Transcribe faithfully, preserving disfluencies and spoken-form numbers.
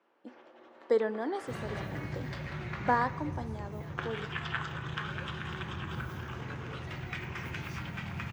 pero no necesariamente va acompañado por